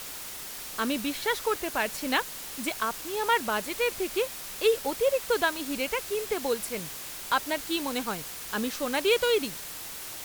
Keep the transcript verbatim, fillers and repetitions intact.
আমি বিশ্বাস করতে পারছি না যে আপনি আমার বাজেটের থেকে এই অতিরিক্ত দামি হীরেটা কিনতে বলছেন। আপনার কি মনে হয় আমি সোনা দিয়ে তৈরি?